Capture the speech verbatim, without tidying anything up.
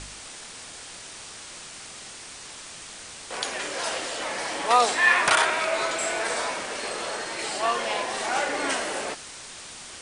Wow. Wow.